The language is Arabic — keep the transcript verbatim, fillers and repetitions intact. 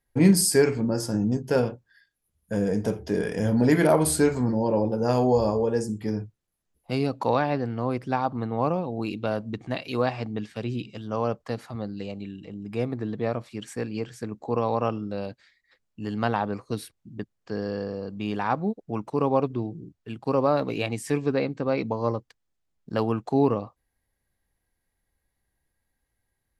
مين السيرف مثلا ان انت آه، انت بت... يعني هم ليه بيلعبوا السيرف من ورا؟ ولا ده هو هو لازم كده؟ هي قواعد ان هو يتلعب من ورا، ويبقى بتنقي واحد من الفريق اللي هو بتفهم اللي يعني ال- الجامد اللي بيعرف يرسل يرسل الكرة ورا ال- للملعب الخصم بت بيلعبوا. والكرة برضو، الكرة بقى يعني السيرف ده امتى بقى يبقى غلط؟ لو الكرة